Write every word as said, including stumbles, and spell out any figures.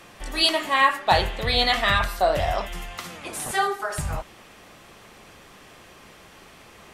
Three and a half by three and a half photo. It's so versatile.